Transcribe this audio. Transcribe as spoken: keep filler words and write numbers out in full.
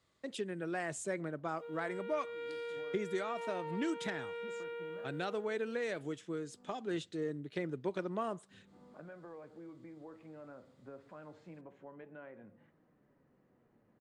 mentioned in the last segment about writing a book. He's the author of Newtown, Another Way to Live, which was published and became the book of the month. I remember like we would be working on a, the final scene of Before Midnight, and